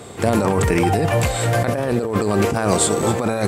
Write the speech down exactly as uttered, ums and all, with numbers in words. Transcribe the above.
இதான் அந்த ரோடு தெரியுது. கட்டாயம் இந்த ரோட்டுக்கு வந்து பாருங்க சூப்பராக